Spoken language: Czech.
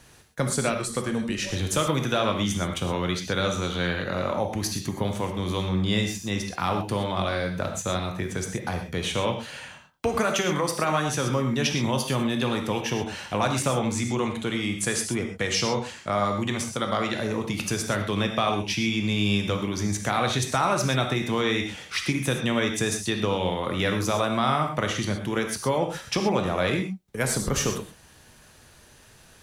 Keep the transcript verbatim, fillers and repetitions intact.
kam sa dá dostať jenom pěšky. Celkom mi to dáva význam, čo hovoríš teraz, že opustiť tú komfortnú zónu, neísť, neísť autom, ale dať sa na tie cesty aj pešo. Pokračujem v rozprávaní sa s mojím dnešným hosťom nedelnej talkshow Ladislavom Ziburom, ktorý cestuje pešo. Budeme sa teda baviť aj o tých cestách do Nepálu, Číny, do Gruzínska, ale ešte stále sme na tej tvojej štyridsaťdňovej ceste do Jeruzalema. Prešli sme Turecko. Čo bolo ďalej? Ja som prošiel